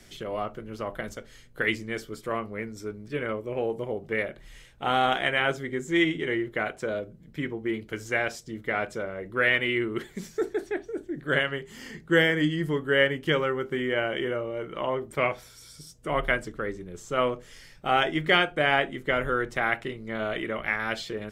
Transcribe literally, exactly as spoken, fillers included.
show up, and there's all kinds of craziness with strong winds and, you know, the whole the whole bit. Uh, and as we can see, you know, you've got uh, people being possessed. You've got uh, Granny, who Granny, Granny, evil Granny killer with the, uh, you know, all all kinds of craziness. So uh, you've got that. You've got her attacking, uh, you know, Ash and